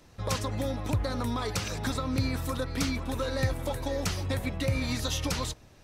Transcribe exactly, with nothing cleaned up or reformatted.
But I won't put down the mic, cause I'm here for the people that let fuck all. Every day is a struggle.